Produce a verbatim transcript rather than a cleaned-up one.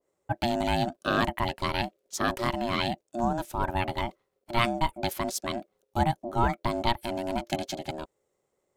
ടീമിലെയും ആറ് കളിക്കാരെ, സാധാരണയായി മൂന്ന് ഫോർവേഡുകൾ, രണ്ട് ഡിഫൻസ്മെൻ, ഒരു ഗോൾ ടെൻഡർ എന്നിങ്ങനെ തിരിച്ചിരിക്കുന്നു.